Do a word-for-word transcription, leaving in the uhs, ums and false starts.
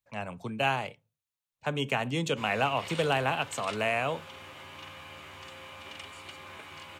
งานของคุณได้ถ้ามีการยื่นจดหมายลาออกที่เป็นลายลักษณ์อักษรแล้ว